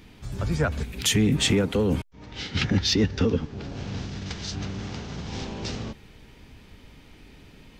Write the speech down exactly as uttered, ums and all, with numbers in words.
Así se hace. Sí, sí a todo. Sí a todo.